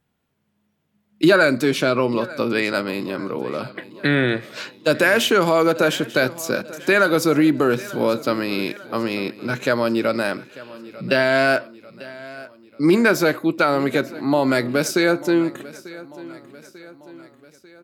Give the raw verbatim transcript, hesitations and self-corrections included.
jelentősen romlott a véleményem róla. Mm. Tehát első hallgatásra tetszett. Tényleg az a Rebirth volt, ami, ami nekem annyira nem. De mindezek után, amiket ma megbeszéltünk,